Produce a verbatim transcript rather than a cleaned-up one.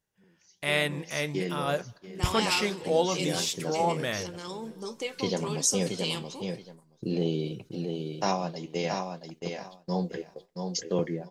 and and uh, punching all of these straw men. Que llamamos Señor, que llamamos Señor, le le daba la idea, daba la idea, nombre, nombre, historia,